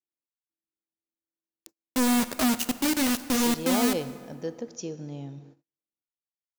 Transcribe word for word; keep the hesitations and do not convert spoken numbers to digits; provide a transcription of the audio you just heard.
сериалы детективные